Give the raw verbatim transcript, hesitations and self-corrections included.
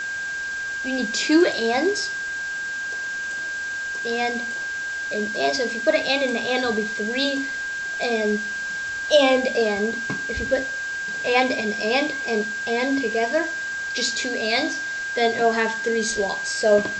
you need two ands and an and. So if you put an and and an and, it'll be three and and and. If you put and and and and and together, just two ands, then it'll have three slots. So